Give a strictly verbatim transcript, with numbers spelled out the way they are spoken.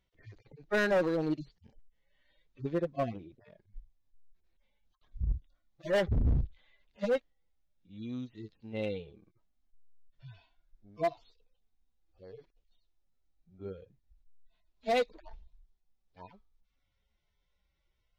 Burn over and give it a bite. There. It use its name. Gossip. Good. Take that. Now.